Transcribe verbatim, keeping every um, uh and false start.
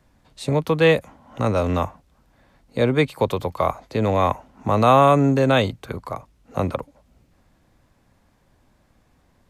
仕事でなんだろうなやるべきこととかっていうのが学んでないというか、なんだろ